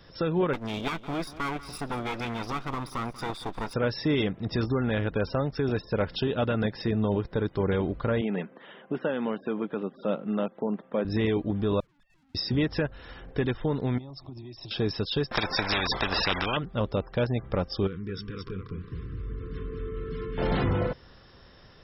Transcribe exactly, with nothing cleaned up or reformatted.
Сагорадні, як вы ставіцеся до введення Заходом санкцій супраць Росії? Ці здольныя гэтыя санкцыі засцерагчы ад анексіі новых тэрыторыяў Украіны? Вы самі можете выказацца на конт падзеяў у Беларусі и свете. Телефон у Менску двести шестьдесят шесть тридцать девять пятьдесят два. Аўтаадказнік працуе без перапынку.